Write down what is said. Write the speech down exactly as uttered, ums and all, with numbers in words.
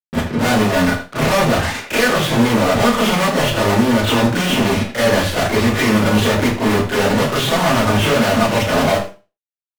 välinen rata. Kerro se minulle, voitko sä napostella niin, että sulla on pysy edessä ja sitten siinä on tämmöisiä pikkujuttuja, niin voitko saman aikaan syödä ja napostella